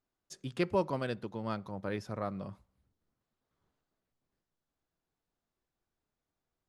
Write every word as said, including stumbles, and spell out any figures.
¿Y qué puedo comer en Tucumán como para ir cerrando?